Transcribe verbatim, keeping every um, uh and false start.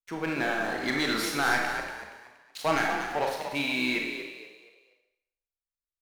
شوف إن يميل الصناعة صنع فرص كثير